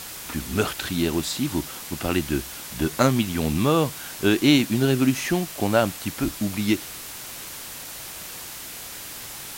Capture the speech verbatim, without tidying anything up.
plus meurtrière aussi. Vous, vous parlez de, de un million de morts euh, et une révolution qu'on a un petit peu oubliée.